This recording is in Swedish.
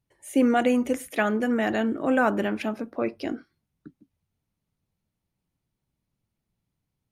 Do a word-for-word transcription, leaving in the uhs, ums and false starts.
Simmade in till stranden med den och lade den framför pojken.